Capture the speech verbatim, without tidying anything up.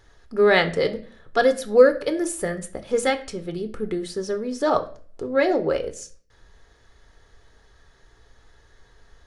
Granted, but it's work in the sense that his activity produces a result, the railways.